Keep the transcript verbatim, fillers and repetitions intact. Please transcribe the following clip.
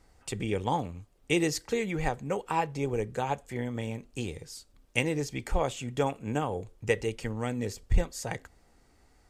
to be alone, it is clear you have no idea what a God-fearing man is. And it is because you don't know that they can run this pimp cycle